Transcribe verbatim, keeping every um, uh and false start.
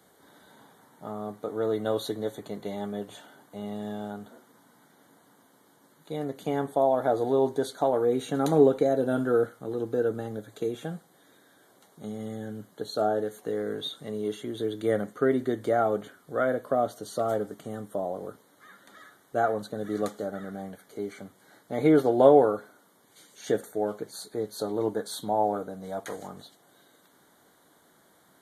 uh, but really no significant damage. And again, the cam faller has a little discoloration. I'm going to look at it under a little bit of magnification and decide if there's any issues. There's again a pretty good gouge right across the side of the cam follower. That one's going to be looked at under magnification. Now here's the lower shift fork. It's it's a little bit smaller than the upper ones.